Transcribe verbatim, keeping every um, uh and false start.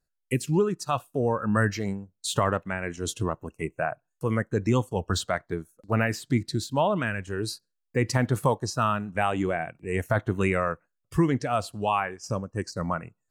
It's really tough for emerging startup managers to replicate that. From like the deal flow perspective, when I speak to smaller managers, they tend to focus on value add. They effectively are proving to us why someone takes their money.